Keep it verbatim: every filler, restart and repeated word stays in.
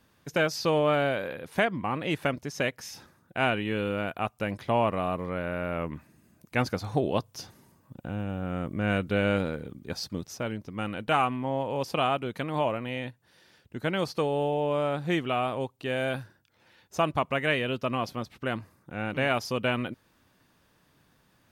Istället så eh, femman i femtiosex är ju att den klarar eh, ganska så hårt. Eh, med eh, ja, smuts är det inte, men damm och, och sådär. Du kan nog ha den i... Du kan nog stå och hyvla och eh, sandpappra grejer utan några som helst problem. Eh, mm. Det är alltså den...